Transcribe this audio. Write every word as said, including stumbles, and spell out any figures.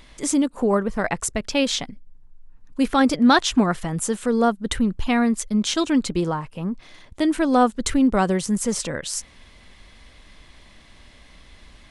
is in accord with our expectation. We find it much more offensive for love between parents and children to be lacking than for love between brothers and sisters.